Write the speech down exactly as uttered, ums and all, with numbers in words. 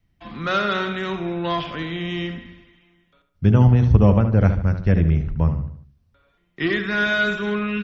الرحمن الرحیم به نام خداوند رحمتگر مهربان. اذا زلزلت